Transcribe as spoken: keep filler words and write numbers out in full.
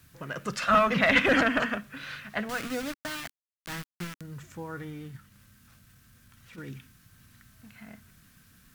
one at the time. Okay. And what year was that? nineteen forty-three. Okay.